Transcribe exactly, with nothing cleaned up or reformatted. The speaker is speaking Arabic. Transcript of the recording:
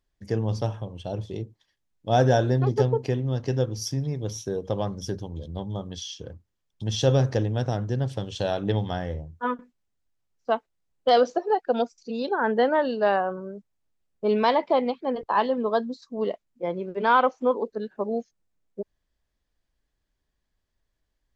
كلمة صح ومش عارف ايه. وقعد يعلمني كام كلمة كده بالصيني، بس طبعا نسيتهم لأن هم مش مش شبه كلمات عندنا، فمش هيعلموا معايا يعني. اه صح. لا بس احنا كمصريين عندنا ال- الملكة ان احنا نتعلم لغات بسهولة، يعني بنعرف نلقط الحروف